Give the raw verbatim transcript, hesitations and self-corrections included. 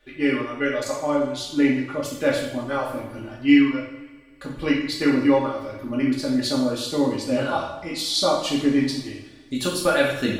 at you, and I realised that I was leaning across the desk with my mouth open, and you were completely still with your mouth open when he was telling me some of those stories there. Yeah. It's such a good interview. He talks about everything.